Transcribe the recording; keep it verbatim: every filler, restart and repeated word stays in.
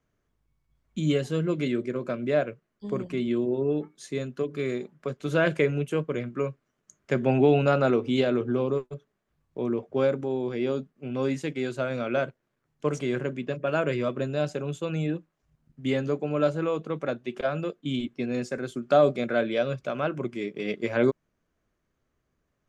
Y eso es lo que yo quiero cambiar, Ujú, porque yo siento que, pues tú sabes que hay muchos, por ejemplo, te pongo una analogía, los loros o los cuervos, ellos, uno dice que ellos saben hablar, porque ellos repiten palabras, ellos aprenden a hacer un sonido, viendo cómo lo hace el otro, practicando y tienen ese resultado que en realidad no está mal, porque eh, es algo